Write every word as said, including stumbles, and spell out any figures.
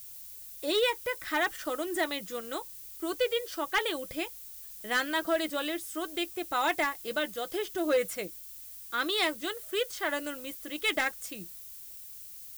এই একটা খারাপ সরঞ্জামের জন্য প্রতিদিন সকালে উঠে রান্নাঘরে জলের স্রোত দেখতে পাওয়াটা এবার যথেষ্ট হয়েছে। আমি একজন ফ্রিজ সারানোর মিস্ত্রিকে ডাকছি।